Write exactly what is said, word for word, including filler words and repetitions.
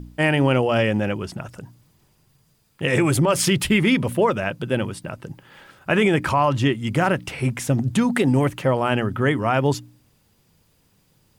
Manning went away, and then it was nothing. It was must-see T V before that, but then it was nothing. I think in the college, you, you got to take some. Duke and North Carolina are great rivals.